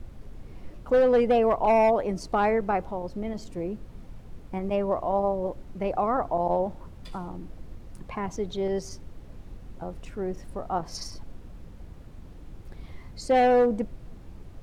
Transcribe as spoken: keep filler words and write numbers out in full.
Clearly, they were all inspired by Paul's ministry, and they were all, they are all um, passages of truth for us. So,